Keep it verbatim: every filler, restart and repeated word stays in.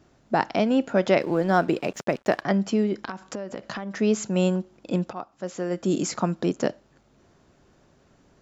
but any project would not be expected until after the country's main import facility is completed